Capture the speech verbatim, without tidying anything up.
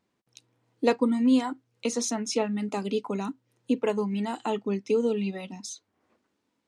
L'economia és essencialment agrícola i predomina el cultiu d'oliveres.